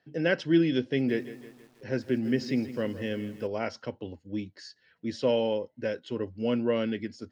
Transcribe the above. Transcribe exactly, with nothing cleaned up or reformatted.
And that's really the thing that has been missing from him the last couple of weeks. We saw that sort of one run against the